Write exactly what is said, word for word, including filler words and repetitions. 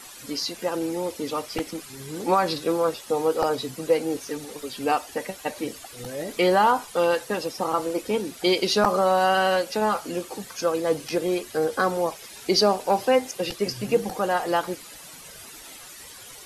t'es super mignon, t'es gentil et tout. Mmh. Moi, j'étais, moi, j'étais en mode, oh, j'ai tout gagné, c'est bon, je suis là, t'as capté. Ouais. Et là, euh, tu vois, je sors avec elle, et genre, euh, tu vois, le couple, genre, il a duré euh, un mois. Et genre, en fait, je vais t'expliquer pourquoi la, la